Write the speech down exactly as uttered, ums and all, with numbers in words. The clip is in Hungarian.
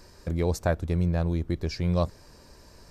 Energiaosztályt ugye minden új építésű ingatlan